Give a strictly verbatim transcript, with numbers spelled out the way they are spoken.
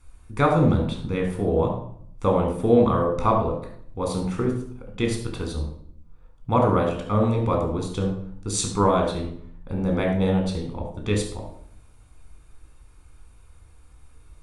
Government, therefore, though in form a republic, was in truth a despotism, moderated only by the wisdom, the sobriety, and the magnanimity of the despot.